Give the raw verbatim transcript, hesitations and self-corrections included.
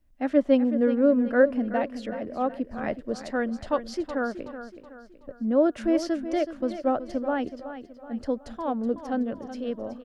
Everything in the room Girk and Baxter had occupied was turned topsy-turvy, but no trace of Dick was brought to light until Tom looked under the table.